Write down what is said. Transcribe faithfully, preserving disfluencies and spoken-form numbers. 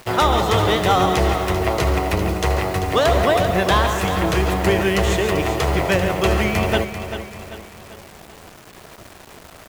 cause of it all. Well, when I see you lips pretty shake, you better believe it.